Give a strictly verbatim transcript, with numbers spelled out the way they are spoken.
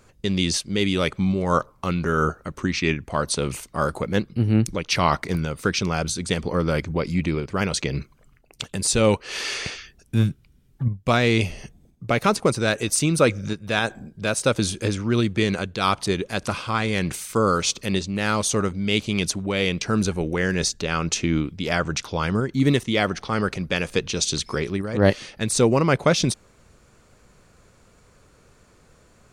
in these maybe like more underappreciated parts of our equipment, mm-hmm. like chalk in the Friction Labs example, or like what you do with Rhino Skin. And so th- by by consequence of that, it seems like th- that that stuff is, has really been adopted at the high end first and is now sort of making its way in terms of awareness down to the average climber, even if the average climber can benefit just as greatly, right? Right. And so one of my questions